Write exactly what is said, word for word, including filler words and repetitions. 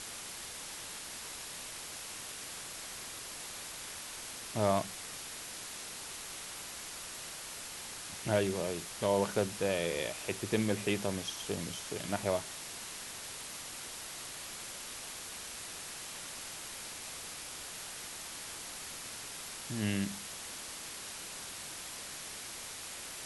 اه. ايوه ايوه، هو واخد آه، حتتين من الحيطة، مش مش ناحية واحدة. امم.